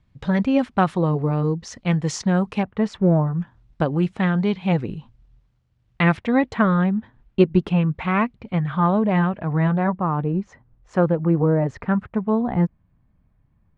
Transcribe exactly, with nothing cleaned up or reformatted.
Plenty of buffalo robes, and the snow kept us warm, but we found it heavy. After a time, it became packed and hollowed out around our bodies so that we were as comfortable as